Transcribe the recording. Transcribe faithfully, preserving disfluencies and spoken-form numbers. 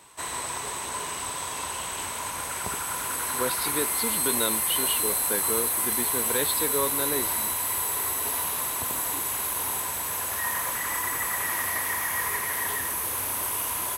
Właściwie cóż by nam przyszło z tego, gdybyśmy wreszcie go odnaleźli?